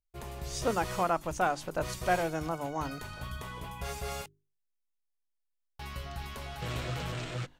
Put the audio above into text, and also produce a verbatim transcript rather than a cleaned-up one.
Still not caught up with us, but that's better than level one.